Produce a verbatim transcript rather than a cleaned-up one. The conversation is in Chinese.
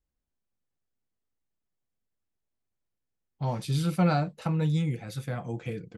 哦，其实芬兰他们的英语还是非常 OK 的，对